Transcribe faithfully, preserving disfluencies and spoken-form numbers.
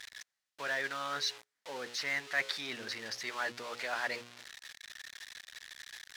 por ahí unos ochenta kilos, si no estoy mal, tuvo que bajar en